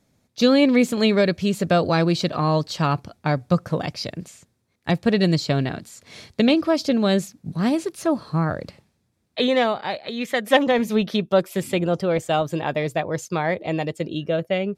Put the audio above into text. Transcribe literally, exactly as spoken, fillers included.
Julian recently wrote a piece about why we should all chop our book collections. I've put it in the show notes. The main question was, why is it so hard? You know, I, you said sometimes we keep books to signal to ourselves and others that we're smart and that it's an ego thing.